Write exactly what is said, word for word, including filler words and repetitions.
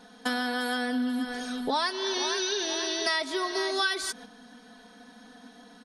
والنجم والشجر